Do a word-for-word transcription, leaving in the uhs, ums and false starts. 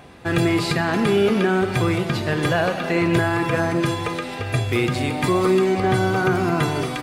निशानी ना कोई छल्ला ते ना गानी पेजी कोई ना